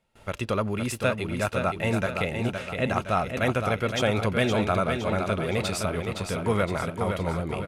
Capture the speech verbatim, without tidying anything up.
partito laburista e guidata da Enda Kenny, è data al trentatré per cento, ben lontana dal quarantadue per cento necessario per poter governare autonomamente.